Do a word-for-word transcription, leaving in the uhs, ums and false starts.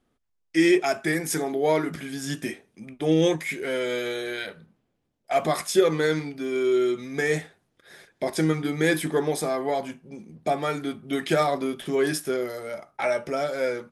Et Athènes, c'est l'endroit le plus visité. Donc, euh, à partir même de mai, à partir même de mai, tu commences à avoir du, pas mal de, de quarts de touristes euh, à la plage,